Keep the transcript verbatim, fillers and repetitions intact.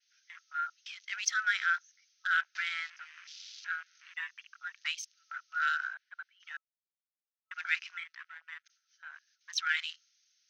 Um, because every time I ask uh, friends or um, you know, people on Facebook or uh, you know, I would recommend a romance, uh, romance writing.